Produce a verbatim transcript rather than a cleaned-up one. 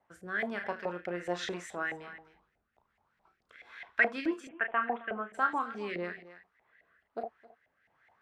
знания, которые произошли с вами. Поделитесь, потому что на самом деле